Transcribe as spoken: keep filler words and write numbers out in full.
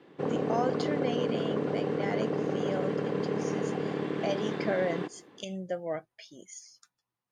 The alternating magnetic field induces eddy currents in the workpiece.